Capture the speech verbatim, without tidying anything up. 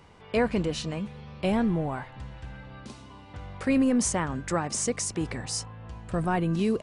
air conditioning, and more. Premium sound drives six speakers, providing you